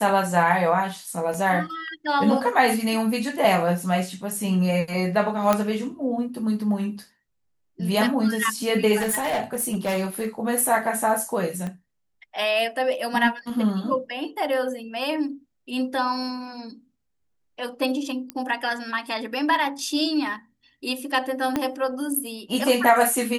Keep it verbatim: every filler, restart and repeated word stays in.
Salazar, eu acho, Salazar. Aquela Eu nunca loura. mais vi nenhum vídeo delas, mas, tipo assim, é, da Boca Rosa eu vejo muito, muito, muito. Via Então, muito, assistia desde essa época, assim, que aí eu fui começar a caçar as coisas. é, eu também, eu morava no interior, Uhum. bem interiorzinho mesmo. Então, eu tenho que tinha que comprar aquelas maquiagens bem baratinha e ficar tentando reproduzir. E Eu tentava se